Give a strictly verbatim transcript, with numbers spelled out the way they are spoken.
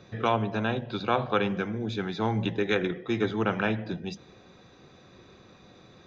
Reklaamide näitus Rahvarinde muuseumis ongi tegelikult kõige suurem näitus, mis